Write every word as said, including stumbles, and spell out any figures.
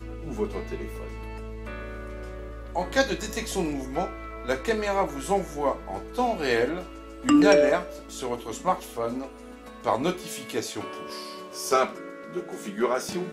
ou votre téléphone. En cas de détection de mouvement, la caméra vous envoie en temps réel une alerte sur votre smartphone par notification push. Simple de configuration,